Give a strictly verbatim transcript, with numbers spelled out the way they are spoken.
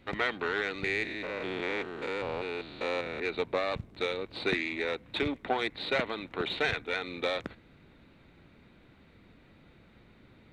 a member, and the uh, uh, is about uh, let's see, uh, two point seven percent, and uh,